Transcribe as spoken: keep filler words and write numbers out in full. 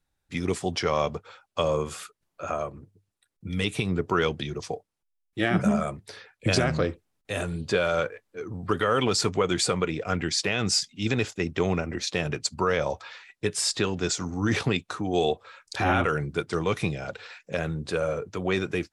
beautiful job of um, making the Braille beautiful. Yeah, um, exactly. And, and uh, regardless of whether somebody understands, even if they don't understand it's Braille, it's still this really cool pattern yeah. that they're looking at. And uh, the way that they've